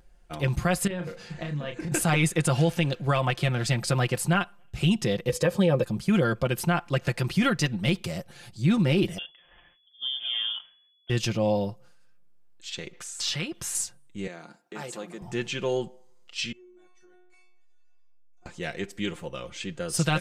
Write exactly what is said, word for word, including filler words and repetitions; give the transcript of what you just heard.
oh. impressive and like concise. It's a whole thing realm I can't understand because I'm like, it's not painted. It's definitely on the computer, but it's not like the computer didn't make it. You made it. Digital shapes. Shapes? Yeah. It's like know. a digital geometric. Yeah, it's beautiful though. She does. So that's